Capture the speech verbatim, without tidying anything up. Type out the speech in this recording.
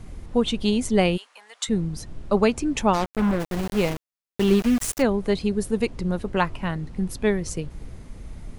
Portuguese lay in the tombs, awaiting trial for more than a year, believing still that he was the victim of a Black Hand conspiracy.